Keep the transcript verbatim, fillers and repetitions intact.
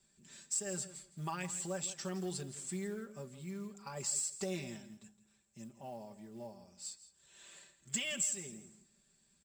It says, my flesh trembles in fear of you. I stand in awe of your laws. Dancing